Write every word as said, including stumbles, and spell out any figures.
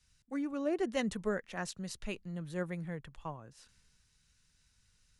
"Were you related then to Birch?" asked Miss Peyton, observing her to pause.